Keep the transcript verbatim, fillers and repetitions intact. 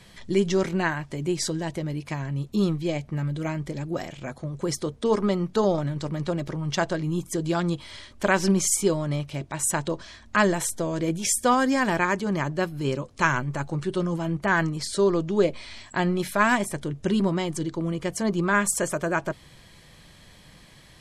le giornate dei soldati americani in Vietnam durante la guerra, con questo tormentone, un tormentone pronunciato all'inizio di ogni trasmissione che è passato alla storia. E di storia la radio ne ha davvero tanta. Ha compiuto novanta anni solo due anni fa, è stato il primo mezzo di comunicazione di massa, è stata data